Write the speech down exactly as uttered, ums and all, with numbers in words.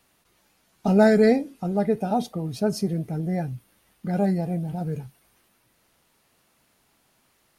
Hala ere, aldaketa asko izan ziren taldean, garaiaren arabera.